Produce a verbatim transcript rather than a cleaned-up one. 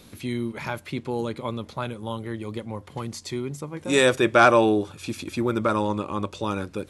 if you have people like on the planet longer, you'll get more points too and stuff like that. Yeah, if they battle, if you if you win the battle on the on the planet, that